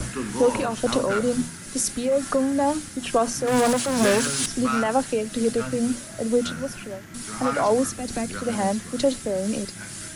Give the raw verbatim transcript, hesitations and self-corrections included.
Loki offered to Odin the spear of Gungnir, which was a wonderful move, but it never failed to hit the thing at which it was thrown, and it always sped back to the hand which had thrown it.